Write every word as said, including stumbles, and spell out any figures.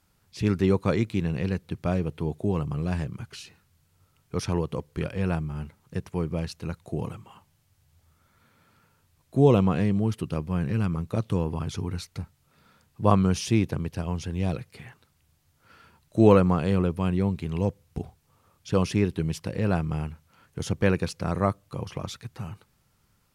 Silti joka ikinen eletty päivä tuo kuoleman lähemmäksi. Jos haluat oppia elämään, et voi väistellä kuolemaa. Kuolema ei muistuta vain elämän katoavaisuudesta, vaan myös siitä, mitä on sen jälkeen. Kuolema ei ole vain jonkin loppu, se on siirtymistä elämään, jossa pelkästään rakkaus lasketaan.